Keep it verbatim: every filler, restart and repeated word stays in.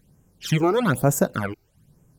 شیوان نفس عمیق